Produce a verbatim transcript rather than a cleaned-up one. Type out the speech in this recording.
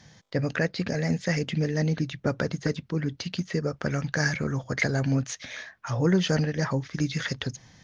Democratic Alliance ha e dumellane le dipapadi tsa dipolotiki tse bapalwang ka hare ho lekgotla la motse, haholo jwang re le haufi le dikgetho tsa